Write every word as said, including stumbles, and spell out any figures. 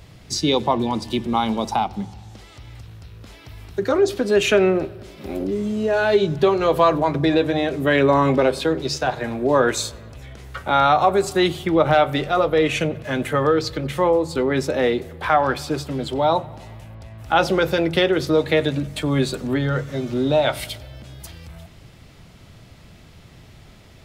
The C E O probably wants to keep an eye on what's happening. The gunner's position, yeah, I don't know if I'd want to be living in it very long, but I've certainly sat in worse. Uh, obviously, he will have the elevation and traverse controls. There is a power system as well. Azimuth indicator is located to his rear and left.